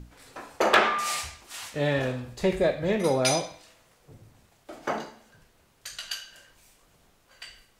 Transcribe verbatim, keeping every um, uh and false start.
and take that mandrel out.